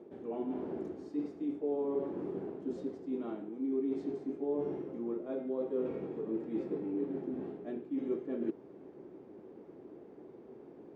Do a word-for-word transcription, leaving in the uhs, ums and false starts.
from sixty-four to sixty-nine. When you reach sixty-four, you will add water to increase the humidity and keep your temperature.